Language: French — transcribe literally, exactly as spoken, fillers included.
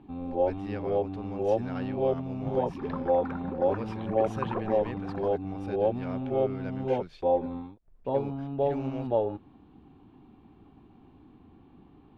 on va dire, retournement de scénario à un moment. Et moi, ça j'ai bien aimé parce que ça commençait à devenir un peu la même chose. Au moment